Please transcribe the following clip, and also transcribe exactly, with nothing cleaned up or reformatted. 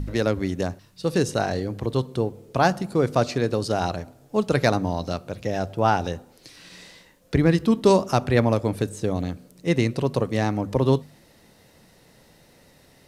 Via la guida. Soffiastai è un prodotto pratico e facile da usare, oltre che alla moda, perché è attuale. Prima di tutto apriamo la confezione e dentro troviamo il prodotto.